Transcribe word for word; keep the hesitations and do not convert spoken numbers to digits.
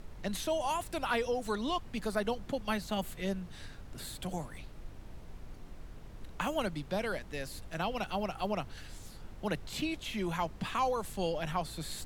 And so often I overlook because I don't put myself in the story. I want to be better at this, and I want to I want to I want to I want to teach you how powerful and how sustainable